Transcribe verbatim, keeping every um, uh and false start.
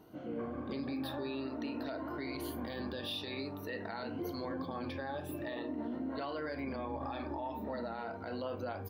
in between the cut crease and the shades. It adds more contrast, and y'all already know I'm all for that. I love that